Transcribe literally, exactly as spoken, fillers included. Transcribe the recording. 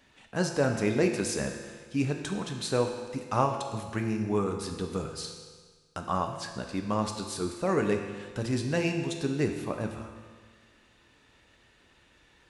As Dante later said, he had taught himself the art of bringing words into verse, an art that he mastered so thoroughly that his name was to live forever.